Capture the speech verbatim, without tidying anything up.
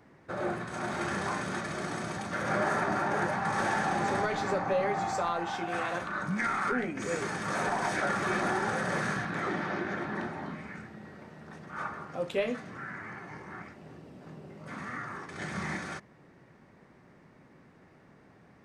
Wrenches up there, as you saw, I was shooting at him. Ooh, wait. Okay.